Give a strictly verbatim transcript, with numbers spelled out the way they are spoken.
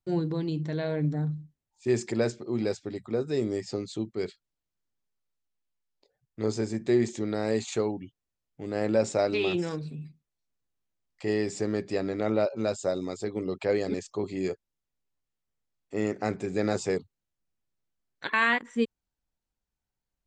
Muy bonita, la verdad. Sí, es que las, uy, las películas de Disney son súper. No sé si te viste una de Soul, una de las Sí, almas, no, sí. que se metían en a la- las almas según lo que habían escogido eh, antes de nacer. Ah, sí,